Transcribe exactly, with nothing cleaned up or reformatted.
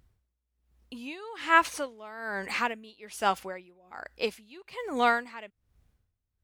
you have to learn how to meet yourself where you are. If you can learn how to